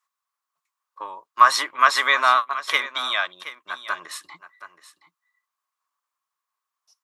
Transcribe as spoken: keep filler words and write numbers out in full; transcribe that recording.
こう、まじ、真面目な検品屋になったんですね。